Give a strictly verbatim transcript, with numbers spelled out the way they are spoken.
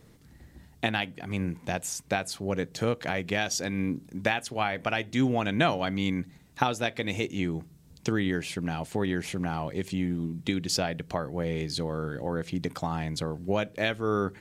And I, I mean, that's that's what it took, I guess. And that's why, but I do want to know, I mean, how's that going to hit you three years from now, four years from now, if you do decide to part ways or, or if he declines or whatever